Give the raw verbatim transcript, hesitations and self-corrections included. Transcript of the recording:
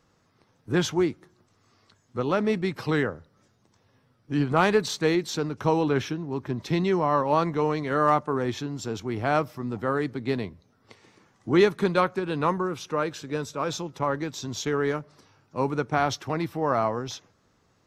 this week. But let me be clear. The United States and the coalition will continue our ongoing air operations as we have from the very beginning. We have conducted a number of strikes against ISIL targets in Syria over the past twenty-four hours,